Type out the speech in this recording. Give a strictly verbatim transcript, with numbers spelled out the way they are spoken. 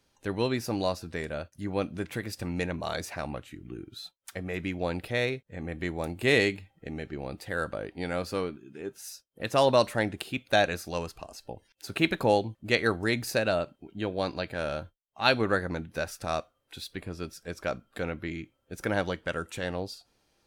There will be some loss of data. You want the trick is to minimize how much you lose. It may be one K, it may be one gig, it may be one terabyte, you know, so it's it's all about trying to keep that as low as possible. So keep it cold, get your rig set up. You'll want like a, I would recommend a desktop just because it's it's got gonna be, it's gonna have like better channels.